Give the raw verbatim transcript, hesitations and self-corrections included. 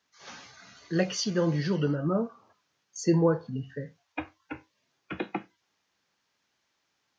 L'accident du jour de ma mort, c'est moi qui l'ai fait.